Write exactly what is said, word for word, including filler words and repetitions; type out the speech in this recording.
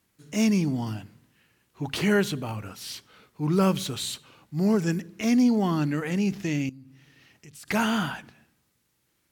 anyone who cares about us, who loves us more than anyone or anything, it's God.